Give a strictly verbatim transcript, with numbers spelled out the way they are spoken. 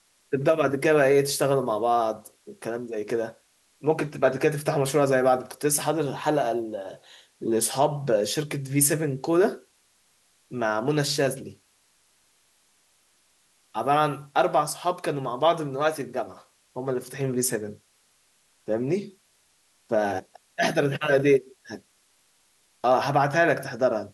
تبدأ بعد كده بقى ايه تشتغلوا مع بعض والكلام زي كده. ممكن ت- بعد كده تفتحوا مشروع زي بعض. كنت لسه حاضر الحلقة ل- لأصحاب شركة في سبعة كولا مع منى الشاذلي. عبارة عن أربع صحاب كانوا مع بعض من وقت الجامعة، هم اللي فاتحين في سبعة. فاهمني؟ فاحضر الحلقة دي. اه هبعتها لك تحضرها.